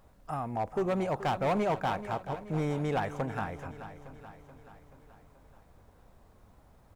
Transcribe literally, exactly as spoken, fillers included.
หมอพูดว่ามีโอกาสแปลว่ามีโอกาสครับเพราะมีมีหลายคนหายครับ